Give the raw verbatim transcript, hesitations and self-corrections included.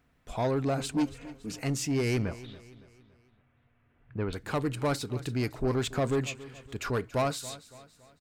Pollard last week was N C A A mail. There was a coverage bus that looked to be a quarters coverage. Detroit bus.